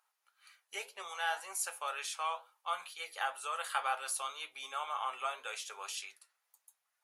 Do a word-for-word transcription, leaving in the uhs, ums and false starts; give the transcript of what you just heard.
یک نمونه از این سفارش ها آن که یک ابزار خبررسانی بینام آنلاین داشته باشید.